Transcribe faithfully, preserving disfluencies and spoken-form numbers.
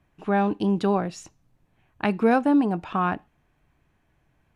grown indoors. I grow them in a pot.